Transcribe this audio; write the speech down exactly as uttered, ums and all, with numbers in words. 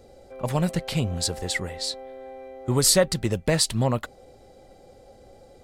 of one of the kings of this race, who was said to be the best monarch